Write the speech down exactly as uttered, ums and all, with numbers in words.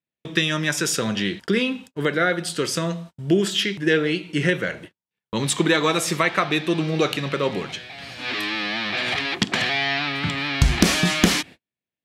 Eu tenho a minha seção de clean, overdrive, distorção, boost, delay e reverb. Vamos descobrir agora se vai caber todo mundo aqui no pedalboard.